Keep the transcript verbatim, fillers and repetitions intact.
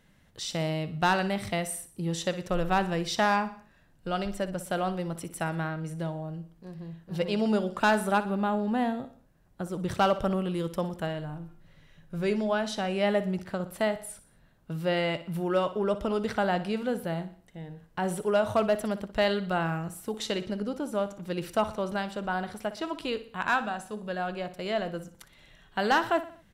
שבעל הנכס יושב איתו לבד, והאישה לא נמצאת בסלון והיא מציצה מהמסדרון. Mm-hmm. ואם הוא מרוכז רק במה הוא אומר, אז הוא בכלל לא פנוי לרתום אותה אליו. ואם הוא רואה שהילד מתקרצץ, והוא לא, הוא לא פנוי בכלל להגיב לזה, כן. אז הוא לא יכול בעצם לטפל בסוג של התנגדות הזאת, ולפתוח את האוזניים של בעל הנכס להקשיבו, כי האבא עסוק בלהרגיע את הילד, אז הלחץ